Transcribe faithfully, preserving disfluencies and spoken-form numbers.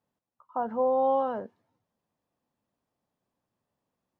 ขอโทษ